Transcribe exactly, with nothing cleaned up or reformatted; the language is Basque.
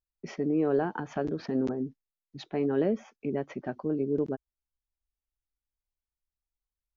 zeniola azaldu zenuen, espainolez idatzitako liburu batean.